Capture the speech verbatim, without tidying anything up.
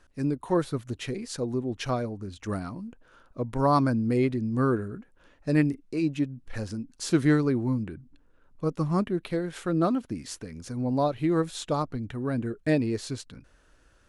In the course of the chase, a little child is drowned, a Brahmin maiden murdered, and an aged peasant severely wounded. But the hunter cares for none of these things and will not hear of stopping to render any assistance.